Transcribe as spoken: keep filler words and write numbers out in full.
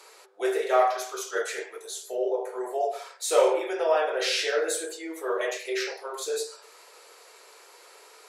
with a doctor's prescription, with his full approval. So even though I'm going to share this with you for educational purposes,